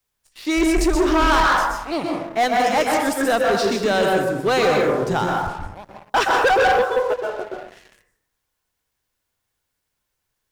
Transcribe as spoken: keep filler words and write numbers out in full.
She's too hot! And the extra stuff that she does is way over the top.